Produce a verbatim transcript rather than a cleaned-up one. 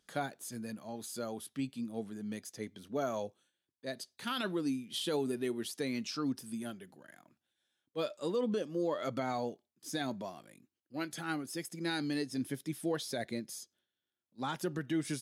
cuts and then also speaking over the mixtape as well, that kind of really showed that they were staying true to the underground. But a little bit more about Sound Bombing. Runtime of sixty-nine minutes and fifty-four seconds. Lots of producers